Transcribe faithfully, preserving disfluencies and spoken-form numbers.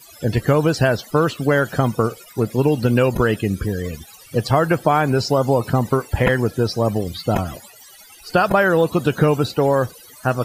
and Tecovas has first wear comfort with little to no break-in period. It's hard to find this level of comfort paired with this level of style. Stop by your local Tecovas store, have a